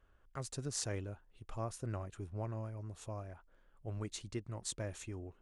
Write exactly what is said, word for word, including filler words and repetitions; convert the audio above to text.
As to the sailor, he passed the night with one eye on the fire, on which he did not spare fuel,